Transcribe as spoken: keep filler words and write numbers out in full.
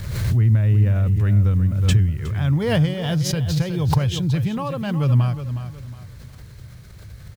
we may uh, bring them to you. And we are here, as I said, to take your questions. If you're not a member of the Mark